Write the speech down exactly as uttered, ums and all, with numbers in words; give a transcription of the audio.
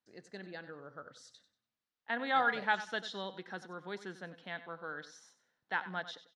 it's going to be under-rehearsed. And we already have such little, because we're voices and can't rehearse that much